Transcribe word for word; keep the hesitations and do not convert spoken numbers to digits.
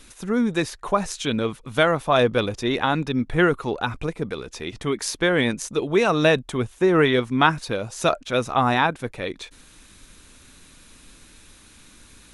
through this question of verifiability and empirical applicability to experience that we are led to a theory of matter such as I advocate.